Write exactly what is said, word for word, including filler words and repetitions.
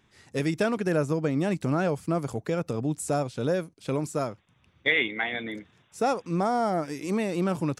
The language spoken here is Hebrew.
ואיתנו כדי לעזור בעניין, עיתונאי האופנה וחוקר התרבות סער שלו. שלום סער. היי, מה העניינים? סער, מה, אם, אם אנחנו